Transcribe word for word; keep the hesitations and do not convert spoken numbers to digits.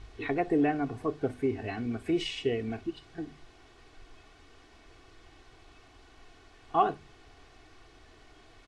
الحاجات اللي انا بفكر فيها، يعني مفيش مفيش حاجة. اه